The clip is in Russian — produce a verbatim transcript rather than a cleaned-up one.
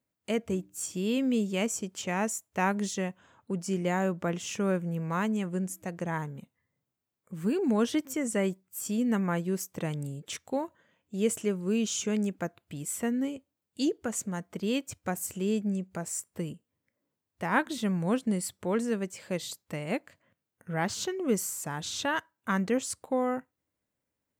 Этой теме я сейчас также уделяю большое внимание в Инстаграме. Вы можете зайти на мою страничку, если вы еще не подписаны, и посмотреть последние посты. Также можно использовать хэштег Russian with Sasha underscore.